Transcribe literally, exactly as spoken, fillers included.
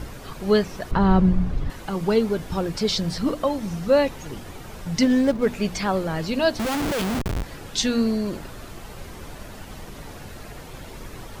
with um, uh, wayward politicians who overtly, deliberately tell lies. You know, it's one thing to